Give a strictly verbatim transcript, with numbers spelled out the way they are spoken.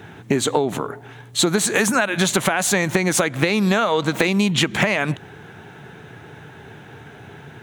is over. So this isn't that just a fascinating thing? It's like they know that they need Japan